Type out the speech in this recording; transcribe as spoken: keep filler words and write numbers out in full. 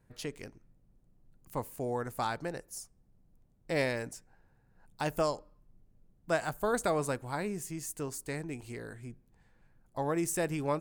chicken for four to five minutes. And I felt like at first I was like, why is he still standing here? He already said he wants